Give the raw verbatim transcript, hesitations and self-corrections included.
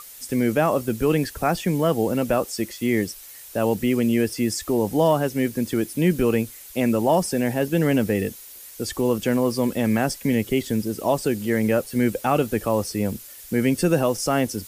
is to move out of the building's classroom level in about six years. That will be when U S C's School of Law has moved into its new building and the Law Center has been renovated. The School of Journalism and Mass Communications is also gearing up to move out of the Coliseum, moving to the Health Sciences